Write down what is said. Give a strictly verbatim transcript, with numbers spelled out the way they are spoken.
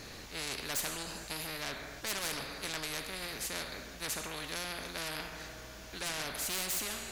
eh, la salud en general. Pero bueno, en la medida que se desarrolla la, la ciencia,